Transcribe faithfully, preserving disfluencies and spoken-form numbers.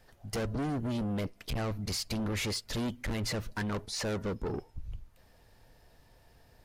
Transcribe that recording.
W. V. Metcalf distinguishes three kinds of unobservable.